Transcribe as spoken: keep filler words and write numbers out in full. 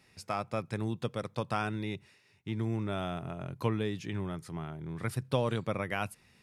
è stata tenuta per tot anni in un uh, college, in, una, insomma, in un refettorio per ragazzi.